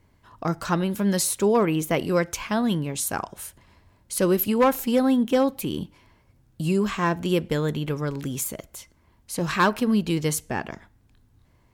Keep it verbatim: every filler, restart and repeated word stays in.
are coming from the stories that you are telling yourself. So if you are feeling guilty, you have the ability to release it. So how can we do this better?